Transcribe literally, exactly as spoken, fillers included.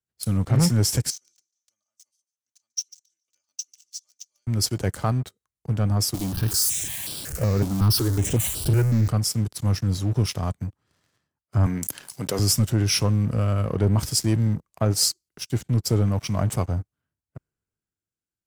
So, du kannst mhm. in das Text, das wird erkannt und dann hast du den Text, äh, dann hast du den Begriff drin und kannst damit zum Beispiel eine Suche starten. Ähm, und das ist natürlich schon, äh, oder macht das Leben als Stiftnutzer dann auch schon einfacher.